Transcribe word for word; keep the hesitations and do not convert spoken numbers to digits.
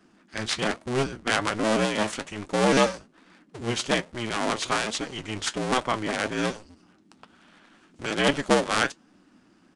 Han siger, Gud, vær mig nådig efter din godhed. Udslet mine overtrædelser i din store barmhjertighed. Med rigtig god ret